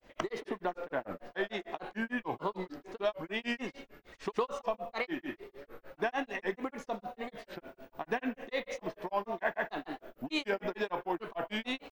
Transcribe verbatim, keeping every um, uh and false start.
They should understand. I, I feel, please show some courage. Then exhibit some conviction. And then take some strong action. We are the leader of party.